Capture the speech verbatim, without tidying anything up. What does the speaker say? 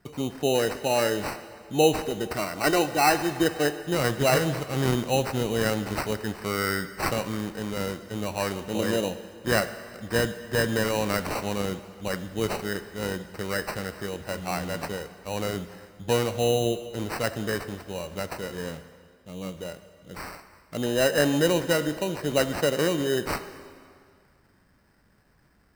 looking for as far as most of the time. I know guys are different. Yeah, guys, I mean, ultimately I'm just looking for something in the in the heart of the plate. In the middle. Yeah, dead dead middle, and I just want to, like, blister it to right center field head high. That's it. I want to burn a hole in the second baseman's glove. That's it. Yeah, I love that. That's, I mean, and middle's got to be focused, because like you said earlier, it's